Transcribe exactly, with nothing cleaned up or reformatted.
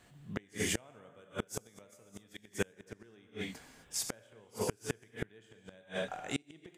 basic genre, but, but something about Southern music, it's a, it's a really special, specific tradition that uh, it, it